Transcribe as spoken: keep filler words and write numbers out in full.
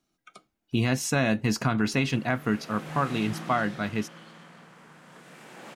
He has said his conservation efforts are partly inspired by his